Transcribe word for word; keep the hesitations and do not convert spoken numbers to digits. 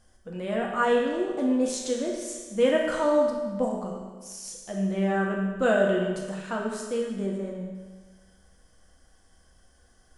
When they are idle and mischievous, they are called boggarts, and they are a burden to the house they live in.